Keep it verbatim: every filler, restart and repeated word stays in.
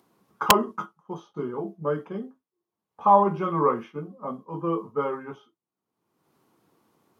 coke for steel making, power generation, and other various